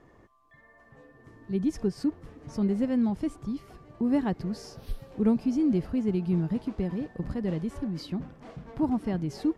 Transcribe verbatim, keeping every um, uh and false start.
Les disco-soupes sont des événements festifs, ouverts à tous, où l'on cuisine des fruits et légumes récupérés auprès de la distribution pour en faire des soupes